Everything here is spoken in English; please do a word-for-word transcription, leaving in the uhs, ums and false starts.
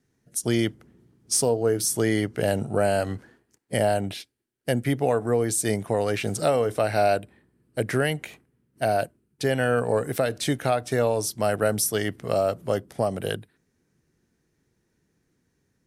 sleep, slow wave sleep, and R E M. And and people are really seeing correlations. Oh, if I had a drink at dinner, or if I had two cocktails, my R E M sleep uh, like plummeted.